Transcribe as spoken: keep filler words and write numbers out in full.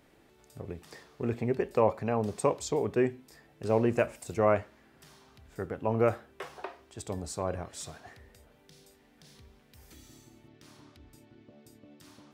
Lovely. We're looking a bit darker now on the top, so what we'll do is I'll leave that to dry for a bit longer, just on the side outside.